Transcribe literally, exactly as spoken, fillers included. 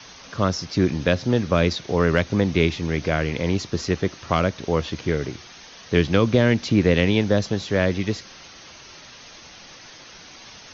constitute investment advice or a recommendation regarding any specific product or security. There is no guarantee that any investment strategy dis-